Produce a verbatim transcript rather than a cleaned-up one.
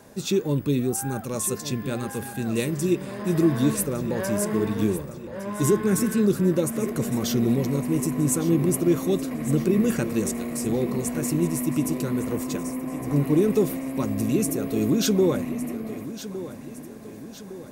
Он появился на трассах чемпионатов Финляндии и других стран Балтийского региона. Из относительных недостатков машины можно отметить не самый быстрый ход на прямых отрезках, всего около ста семидесяти пяти километров в час. У конкурентов под двести, а то и выше бывает.